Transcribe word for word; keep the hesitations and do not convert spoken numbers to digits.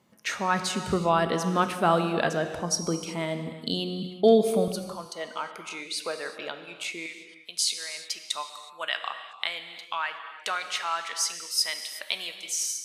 try to provide as much value as I possibly can in all forms of content I produce, whether it be on YouTube, Instagram, TikTok, whatever. And I don't charge a single cent for any of this